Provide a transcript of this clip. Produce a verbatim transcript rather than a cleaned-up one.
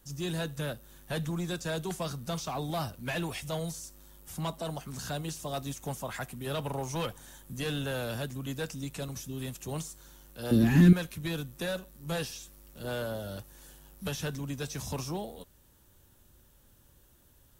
ديال هاد هاد الوليدات هادو، فغدا ان شاء الله مع الوحده ونص في مطار محمد الخامس، فغادي تكون فرحه كبيره بالرجوع ديال هاد الوليدات اللي كانوا مشدودين في تونس. آه عمل كبير دار باش آه باش هاد الوليدات يخرجوا.